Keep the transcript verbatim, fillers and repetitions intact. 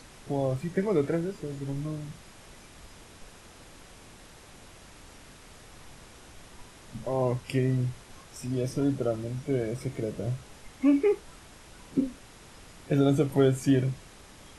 Wow, sí tengo detrás de eso, pero no. Ok. Sí, eso literalmente es secreta. Eso no se puede decir.